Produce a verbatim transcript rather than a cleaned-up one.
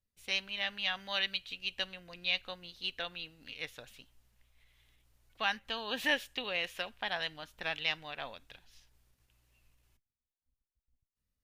Dice, mira mi amor, mi chiquito, mi muñeco, mi hijito, mi... eso así. ¿Cuánto usas tú eso para demostrarle amor a otros?